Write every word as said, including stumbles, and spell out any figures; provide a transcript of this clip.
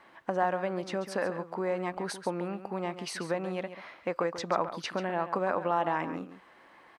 a zároveň něčeho, co evokuje nějakou vzpomínku, nějaký suvenýr, jako je třeba autíčko na dálkové ovládání.